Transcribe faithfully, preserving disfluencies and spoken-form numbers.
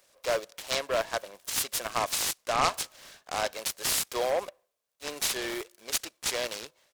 go with Canberra having six and a half start uh, against the Storm, into Mystic Journey